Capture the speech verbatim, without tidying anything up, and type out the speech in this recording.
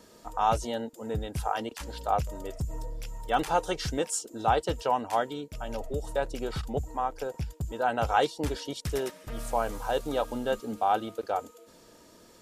Asien und in den Vereinigten Staaten mit. Jan-Patrick Schmitz leitet John Hardy, eine hochwertige Schmuckmarke mit einer reichen Geschichte, die vor einem halben Jahrhundert in Bali begann.